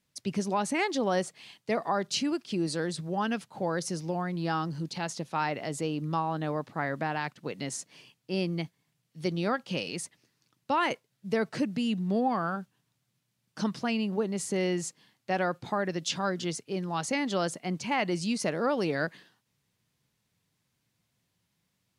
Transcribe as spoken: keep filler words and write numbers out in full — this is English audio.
Because Los Angeles, there are two accusers. One, of course, is Lauren Young, who testified as a Molyneux or Prior Bad Act witness in the New York case. But there could be more complaining witnesses that are part of the charges in Los Angeles. And Ted, as you said earlier,